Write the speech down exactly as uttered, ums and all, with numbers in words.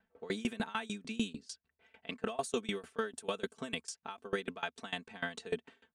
or even I U Ds, and could also be referred to other clinics operated by Planned Parenthood